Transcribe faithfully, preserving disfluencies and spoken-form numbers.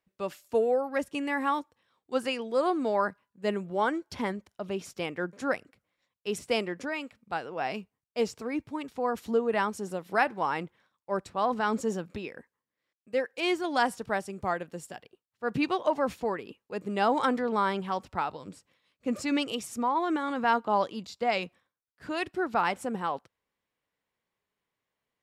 before risking their health was a little more than one-tenth of a standard drink. A standard drink, by the way, is three point four fluid ounces of red wine or twelve ounces of beer. There is a less depressing part of the study. For people over forty with no underlying health problems, consuming a small amount of alcohol each day could provide some health.